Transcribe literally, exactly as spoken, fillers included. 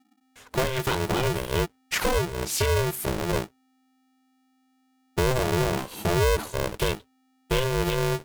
规范管理，创新服务。